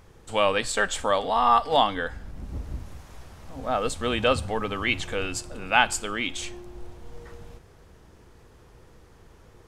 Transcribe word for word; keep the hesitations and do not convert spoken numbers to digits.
Well, they search for a lot longer. Oh, wow, this really does border the Reach, because that's the Reach.